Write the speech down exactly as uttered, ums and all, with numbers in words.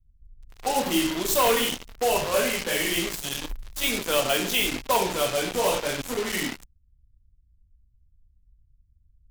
物体不受力或合力等于零时，静者恒静，动者恒坐等速率